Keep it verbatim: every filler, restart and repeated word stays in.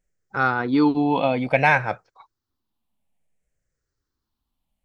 อ่าอยู่เอ่อยูกันดาครับ